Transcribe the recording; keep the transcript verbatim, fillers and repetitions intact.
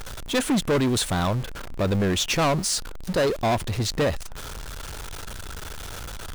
Geoffrey's body was found, by the merest chance, the day after his death.